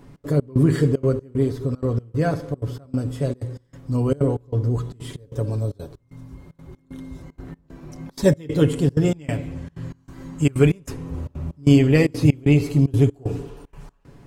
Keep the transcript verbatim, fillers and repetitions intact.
как бы выхода вот еврейского народа в диаспору в самом начале новой эры, около двух тысяч лет тому назад. С этой точки зрения иврит не является еврейским языком.